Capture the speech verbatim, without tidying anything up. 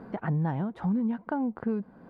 근데 안 나요? 저는 약간 그